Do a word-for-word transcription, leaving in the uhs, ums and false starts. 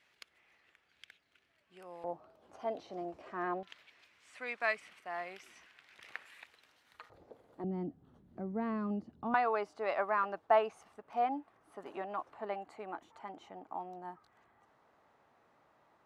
your tensioning cam through both of those, and then around. I always do it around the base of the pin so that you're not pulling too much tension on the